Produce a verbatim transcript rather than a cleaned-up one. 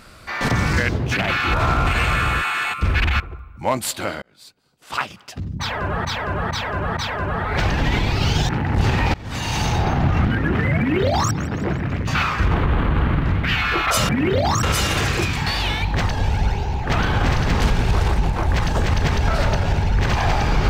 Jaguar. Monsters, fight.